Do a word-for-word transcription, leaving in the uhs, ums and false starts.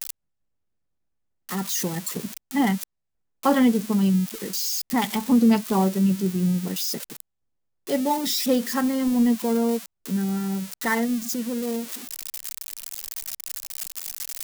আছো, আছো। হ্যাঁ? অল্টারনেটিভ কোনো ইউনিভার্স। হ্যাঁ, এখন তুমি একটা অল্টারনেটিভ ইউনিভার্সে। এবং সেইখানে মনে করো কারেন্সি হলো